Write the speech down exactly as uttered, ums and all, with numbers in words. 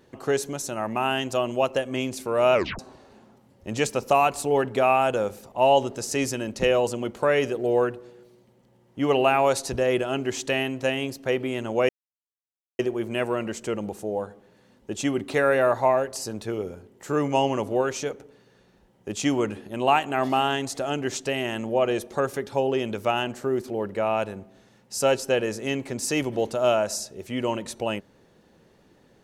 Christmas and our minds on what that means for us. And just the thoughts, Lord God, of all that the season entails. And we pray that, Lord, You would allow us today to understand things maybe in a way that we've never understood them before. That You would carry our hearts into a true moment of worship. That You would enlighten our minds to understand what is perfect, holy, and divine truth, Lord God, and such that is inconceivable to us if You don't explain it.